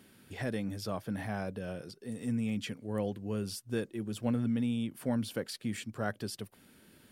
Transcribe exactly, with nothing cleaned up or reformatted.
beheading has often had uh, in, in the ancient world was that it was one of the many forms of execution practiced of